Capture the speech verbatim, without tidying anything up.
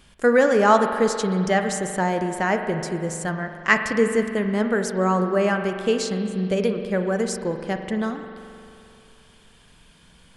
For really all the Christian Endeavor societies I've been to this summer acted as if their members were all away on vacations and they didn't care whether school kept or not.